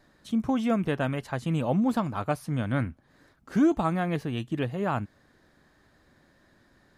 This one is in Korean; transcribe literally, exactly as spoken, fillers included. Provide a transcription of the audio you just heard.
심포지엄 대담에 자신이 업무상 나갔으면은 그 방향에서 얘기를 해야 한다.